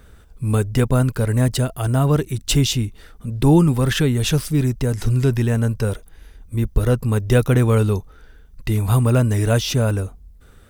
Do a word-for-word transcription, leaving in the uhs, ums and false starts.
मद्यपान करण्याच्या अनावर इच्छेशी दोन वर्ष यशस्वीरित्या झुंज दिल्यानंतर मी परत मद्याकडे वळलो तेव्हा मला नैराश्य आलं.